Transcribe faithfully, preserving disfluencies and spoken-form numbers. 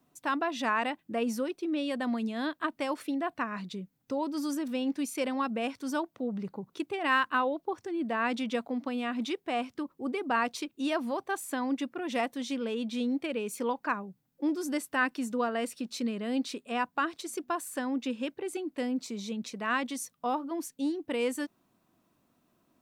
Tabajara, das oito e meia da manhã até o fim da tarde. Todos os eventos serão abertos ao público, que terá a oportunidade de acompanhar de perto o debate e a votação de projetos de lei de interesse local. Um dos destaques do Alesc itinerante é a participação de representantes de entidades, órgãos e empresas